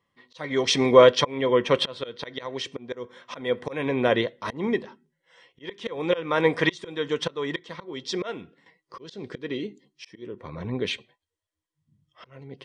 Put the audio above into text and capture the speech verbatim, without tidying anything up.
자기 욕심과 정욕을 쫓아서 자기 하고 싶은 대로 하며 보내는 날이 아닙니다. 이렇게 오늘날 많은 그리스도인들조차도 이렇게 하고 있지만 그것은 그들이 주의를 범하는 것입니다. 하나님의